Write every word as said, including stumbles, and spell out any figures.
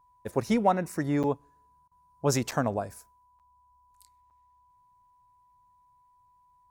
if what he wanted for you was eternal life.